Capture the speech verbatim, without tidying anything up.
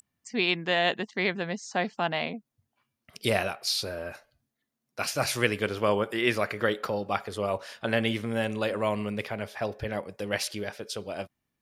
between the, the three of them is so funny. Yeah, that's uh, that's that's really good as well. It is like a great callback as well. And then even then later on when they're kind of helping out with the rescue efforts or whatever,